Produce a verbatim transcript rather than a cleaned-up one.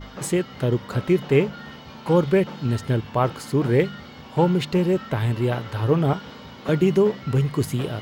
ᱥᱮᱫ ᱛᱟᱹᱨᱩᱵᱽ ᱠᱷᱟᱹᱛᱤᱨ ᱛᱮ ᱠᱚᱨᱵᱮᱴ ᱱᱮᱥᱱᱟᱞ ᱯᱟᱨᱠ ᱥᱩᱨ ᱨᱮ ᱦᱳᱢ ᱥᱴᱮ ᱨᱮ ᱛᱟᱦᱮᱱ ᱨᱮᱭᱟᱜ ᱫᱷᱟᱨᱚᱱᱟ ᱟᱹᱰᱤ ᱫᱚ ᱵᱟᱹᱧ ᱠᱩᱥᱤᱭᱟᱜᱼᱟ ᱾